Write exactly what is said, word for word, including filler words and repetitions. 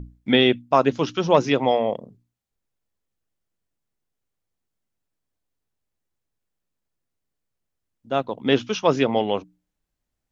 Mais par défaut, je peux choisir mon... D'accord. Mais je peux choisir mon logement.